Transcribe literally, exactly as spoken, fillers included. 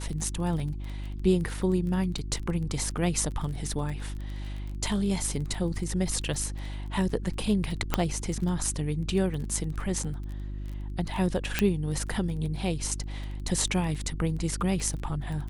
Thrasimund's dwelling, being fully minded to bring disgrace upon his wife, Taliesin told his mistress how that the king had placed his master in durance in prison, and how that Hrun was coming in haste to strive to bring disgrace upon her.